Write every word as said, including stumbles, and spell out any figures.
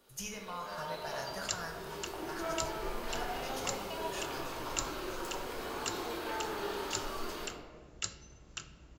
دید ما همه برنده خواهند بود وقتی